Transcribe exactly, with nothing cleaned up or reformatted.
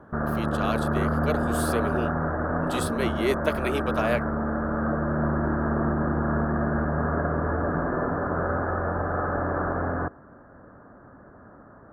کافی charge دیکھ کر غصے میں ہوں جس میں یہ تک نہیں بتایا